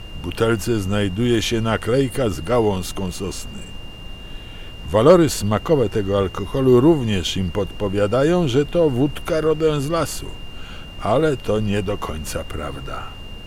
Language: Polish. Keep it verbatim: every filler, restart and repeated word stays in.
W butelce znajduje się naklejka z gałązką sosny. Walory smakowe tego alkoholu również im podpowiadają, że to wódka rodem z lasu, ale to nie do końca prawda.